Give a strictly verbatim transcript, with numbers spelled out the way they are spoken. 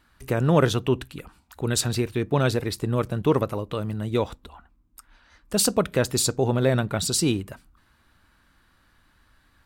pitkään nuorisotutkija, kunnes hän siirtyi Punaisen Ristin nuorten turvatalotoiminnan johtoon. Tässä podcastissa puhumme Leenan kanssa siitä,